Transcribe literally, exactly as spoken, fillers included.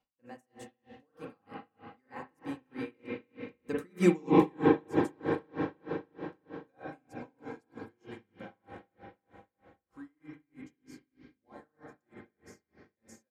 the message, working on it, your app is being created. The preview will appear.